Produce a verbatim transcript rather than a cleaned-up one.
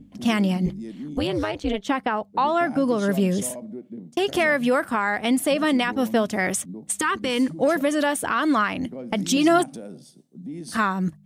Canyon. We invite you to check out all our Google reviews. Take care of your car and save on Napa filters. Stop in or visit us online at genos dot com.